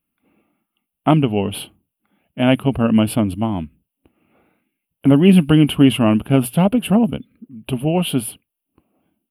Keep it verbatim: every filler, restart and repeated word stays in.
I'm divorced, and I co-parent my son's mom. And the reason I'm bringing Teresa on, because the topic's relevant. Divorce is